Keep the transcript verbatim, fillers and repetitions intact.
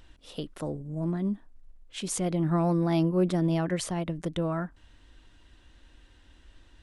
"Hateful woman," she said in her own language on the outer side of the door.